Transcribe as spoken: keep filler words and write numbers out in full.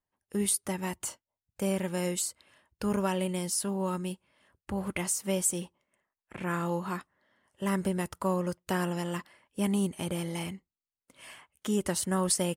ystävät, terveys, turvallinen Suomi, puhdas vesi, rauha, lämpimät koulut talvella ja niin edelleen. Kiitos nousee